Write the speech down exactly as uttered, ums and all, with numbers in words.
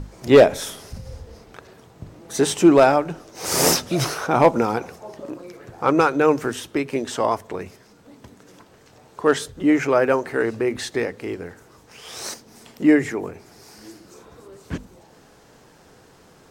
Yes. Is this too loud? I hope not. I'm not known for speaking softly. Of course, usually I don't carry a big stick either. Usually.